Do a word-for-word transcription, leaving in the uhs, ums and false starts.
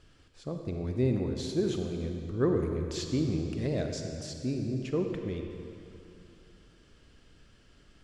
Something within was sizzling and brewing and steaming gas, and steam choked me.